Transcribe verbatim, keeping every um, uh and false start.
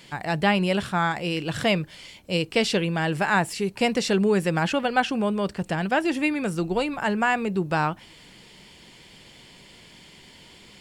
עדיין יהיה לך, לכם, קשר עם ההלוואה, שכן תשלמו איזה משהו, אבל משהו מאוד מאוד קטן, ואז יושבים עם הזוג, רואים על מה הם מדובר,